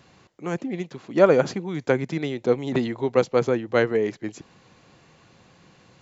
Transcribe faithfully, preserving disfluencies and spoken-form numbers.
No, I think we need to. Yeah, like asking who you targeting, then you tell me that you go Bras Basah, you buy very expensive.